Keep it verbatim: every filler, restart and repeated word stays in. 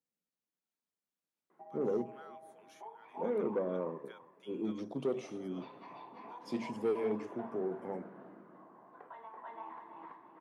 Ouais, bah oui. Ouais, bah, et, et du coup, toi, tu, si tu devais, du coup, pour, pour